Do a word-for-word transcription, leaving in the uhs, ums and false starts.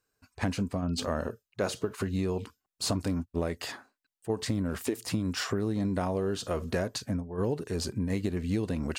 pension funds are desperate for yield. Something like fourteen or fifteen trillion dollars of debt in the world is negative yielding, which